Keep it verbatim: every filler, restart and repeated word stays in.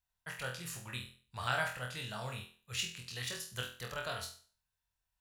महाराष्ट्रातली फुगडी, महाराष्ट्रातली लावणी अशी कितलेशेच नृत्य प्रकार आसात.